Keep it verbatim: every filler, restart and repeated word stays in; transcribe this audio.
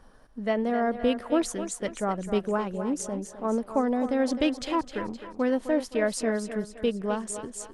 Then there are big horses that draw the big wagons, and on the corner there is a big tap room, where the thirsty are served with big glasses.